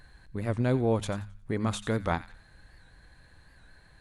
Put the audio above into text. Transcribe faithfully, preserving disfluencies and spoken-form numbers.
We have no water. We must go back.